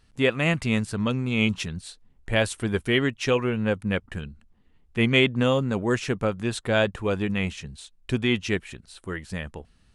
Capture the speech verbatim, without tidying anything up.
The Atlanteans among the ancients passed for the favorite children of Neptune. They made known the worship of this god to other nations, to the Egyptians, for example.